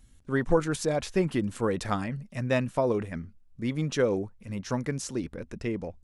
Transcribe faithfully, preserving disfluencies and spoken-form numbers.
The reporter sat thinking for a time and then followed him, leaving Joe in a drunken sleep at the table.